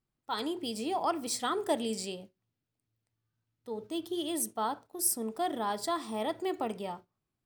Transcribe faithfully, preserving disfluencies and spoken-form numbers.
पानी पीजिए और विश्राम कर लीजिए। तोते की इस बात को सुनकर राजा हैरत में पड़ गया